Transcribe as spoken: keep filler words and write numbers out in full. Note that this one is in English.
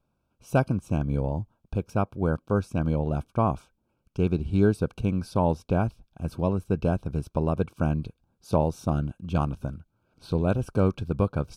Second Samuel picks up where First Samuel left off. David hears of King Saul's death, as well as the death of his beloved friend, Saul's son, Jonathan. So let us go to the book of